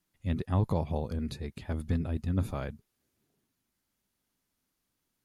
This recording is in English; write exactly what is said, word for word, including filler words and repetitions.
and alcohol intake have been identified.